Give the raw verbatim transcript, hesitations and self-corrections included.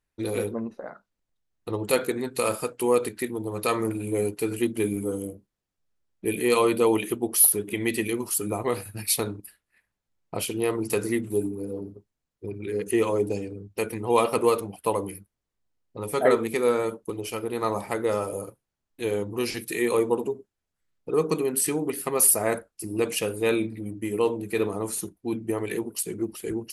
سيبك لا، من الدفاع. انا متاكد ان انت اخدت وقت كتير من لما تعمل تدريب لل للاي اي ده والايبوكس، كميه الايبوكس اللي عملها عشان عشان يعمل تدريب لل للاي اي ده يعني، لكن هو اخد وقت محترم يعني. انا فاكر قبل ايوه. كده كنا شغالين على حاجه، بروجكت اي اي برضو. انا كنت بنسيبه بالخمس ساعات، اللاب شغال بيرن كده مع نفسه، الكود بيعمل ايبوكس ايبوكس ايبوكس.